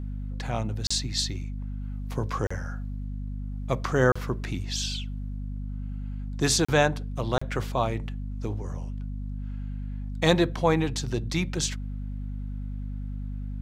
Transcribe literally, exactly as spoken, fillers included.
town of Assisi for prayer, a prayer for peace. This event electrified the world, and it pointed to the deepest